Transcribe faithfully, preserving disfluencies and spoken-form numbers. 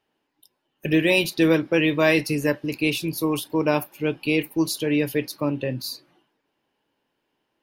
A deranged developer revised his application source code after a careful study of its contents.